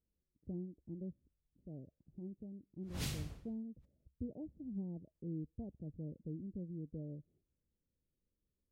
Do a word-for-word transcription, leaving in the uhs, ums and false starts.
Frank under sorry Hanson underscore Frank. They also have a podcast where they interview their